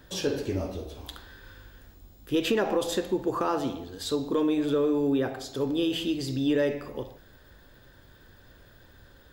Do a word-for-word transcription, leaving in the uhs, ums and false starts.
Prostředky na toto. Většina prostředků pochází ze soukromých zdrojů, jak z drobnějších sbírek od